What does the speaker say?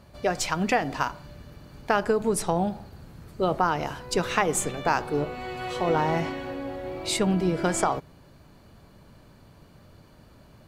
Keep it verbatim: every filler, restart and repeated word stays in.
要强占他，大哥不从，恶霸呀就害死了大哥。后来，兄弟和嫂。